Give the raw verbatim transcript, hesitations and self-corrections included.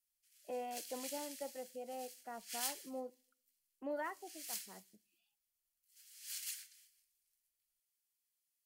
eh, que mucha gente prefiere casar, mu- mudarse sin casarse.